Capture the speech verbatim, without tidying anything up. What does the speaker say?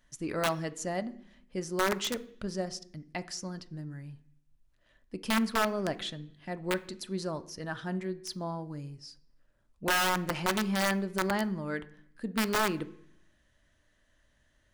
As the Earl had said, his lordship possessed an excellent memory. The Kingswell election had worked its results in a hundred small ways, wherein the heavy hand of the landlord could be laid